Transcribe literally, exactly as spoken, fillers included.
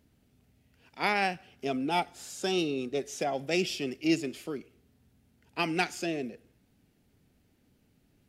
I am not saying that salvation isn't free. I'm not saying that.